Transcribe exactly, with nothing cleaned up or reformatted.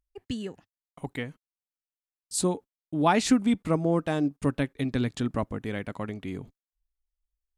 P O. Okay. So why should we promote and protect intellectual property right, according to you?